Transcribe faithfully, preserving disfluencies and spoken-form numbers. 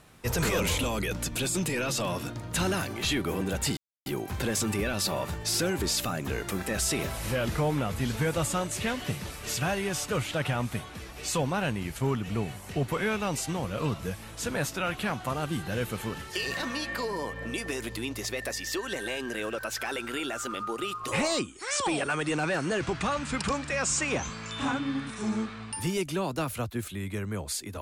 Körslaget presenteras av Talang tjugohundratio. Presenteras av servicefinder punkt se. Välkomna till Bödasands camping, Sveriges största camping. Sommaren är i full blom och på Ölands norra udde semestrar camparna vidare för fullt. Hej amigo! Nu behöver du inte svettas i solen längre och låta skallen grilla som en burrito. Hej! Spela med dina vänner på panfu punkt se. Vi är glada för att du flyger med oss idag.